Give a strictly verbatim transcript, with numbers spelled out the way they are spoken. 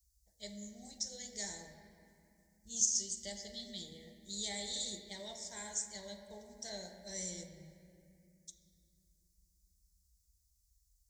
É muito legal. Isso, Stephanie Meyer. E aí ela faz, ela conta... É,